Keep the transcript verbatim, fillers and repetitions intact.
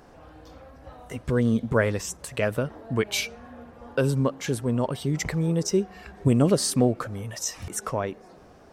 they bring Braillists together, which, as much as we're not a huge community, we're not a small community. It's quite